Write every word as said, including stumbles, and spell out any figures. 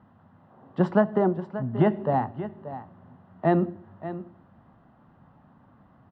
Just let them, just let them get that, get that, and and.